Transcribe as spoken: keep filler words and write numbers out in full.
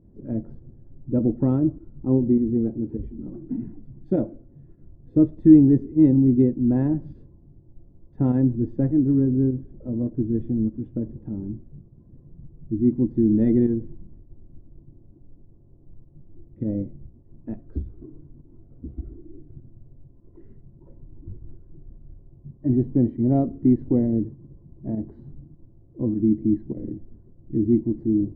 x double prime. I won't be using that notation though. So, substituting this in, we get mass times the second derivative of our position with respect to time is equal to negative kx. And just finishing it up, d squared x over dt squared is equal to